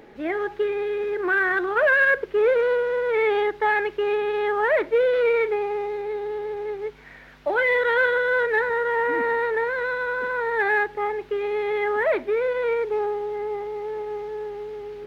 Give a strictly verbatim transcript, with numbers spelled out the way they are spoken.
देव की मानवत कीर्तन की वजीने ओयरान तन की वजीने